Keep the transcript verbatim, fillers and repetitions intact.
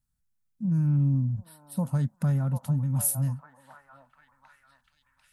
うん。そらいっぱいあると思いますね。